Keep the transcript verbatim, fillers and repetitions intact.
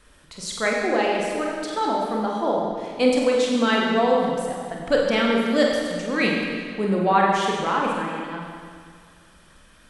to scrape away a sort of tunnel from the hole into which he might roll himself and put down his lips to drink when the water should rise high enough.